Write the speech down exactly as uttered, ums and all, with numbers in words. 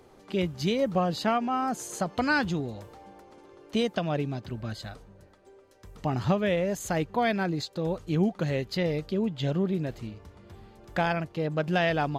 કે જે ભાષામાં સપના જુઓ તે તમારી માતૃભાષા. પણ હવે સાયકો એનાલિસ્ટો એવું કહે છે કે એવું જરૂરી નથી, કારણ કે બદલાયેલા